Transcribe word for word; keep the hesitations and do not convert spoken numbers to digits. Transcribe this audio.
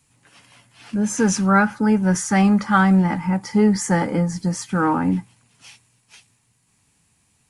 This is roughly the same time that Hattusa is destroyed.